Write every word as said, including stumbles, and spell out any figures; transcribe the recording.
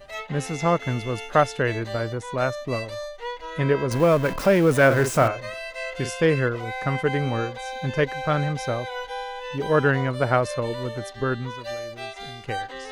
Missus Hawkins was prostrated by this last blow, and it was well that Clay was at her side, to stay her with comforting words, and take upon himself the ordering of the household with its burdens of labors and cares.